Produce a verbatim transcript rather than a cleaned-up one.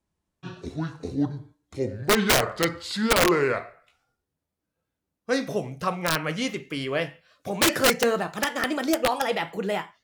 คุยคุณผมไม่อยากจะเชื่อเลยอ่ะเฮ้ยผมทำงานมายี่สิบปีเว้ยผมไม่เคยเจอแบบพนักงานที่มันเรียกร้องอะไรแบบคุณเลยอ่ะ